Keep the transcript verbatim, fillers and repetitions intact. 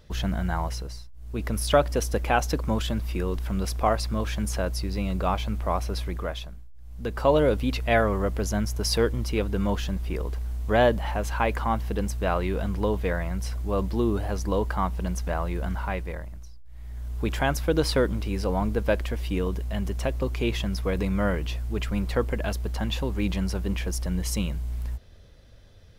motion analysis. We construct a stochastic motion field from the sparse motion sets using a Gaussian process regression. The color of each arrow represents the certainty of the motion field. Red has high confidence value and low variance, while blue has low confidence value and high variance. We transfer the certainties along the vector field and detect locations where they merge, which we interpret as potential regions of interest in the scene.